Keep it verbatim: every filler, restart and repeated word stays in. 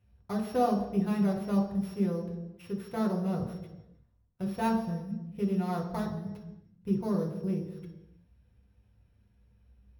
Ourselves behind ourselves concealed should startle most. Assassin hitting our apartment, be horrors least.